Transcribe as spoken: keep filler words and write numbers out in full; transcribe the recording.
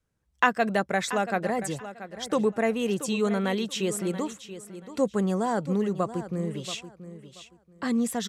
А когда прошла к ограде, чтобы проверить ее на наличие следов, то поняла одну любопытную вещь. Они сожгли